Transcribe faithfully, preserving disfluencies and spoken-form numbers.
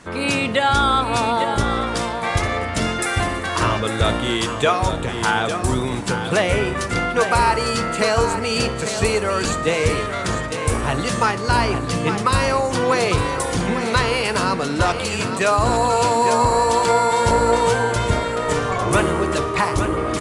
I'm a lucky dog to have room to play. Nobody tells me to sit or stay. I live my life in my own way. Man, I'm a lucky dog. Running with the pack,